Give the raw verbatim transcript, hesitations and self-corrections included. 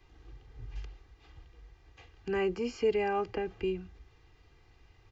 найди сериал топи